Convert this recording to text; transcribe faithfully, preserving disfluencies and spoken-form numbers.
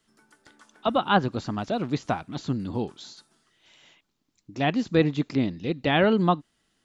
अब आजको समाचार विस्तारमा सुन्नुहोस्। ग्ल्याडिस बेरिजिक्लियनले ड्यारल मक